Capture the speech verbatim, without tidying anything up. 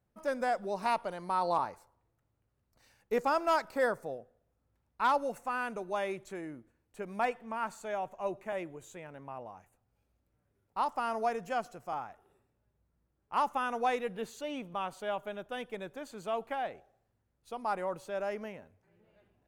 something that will happen in my life. If I'm not careful, I will find a way to, to make myself okay with sin in my life. I'll find a way to justify it. I'll find a way to deceive myself into thinking that this is okay. Somebody ought to say amen.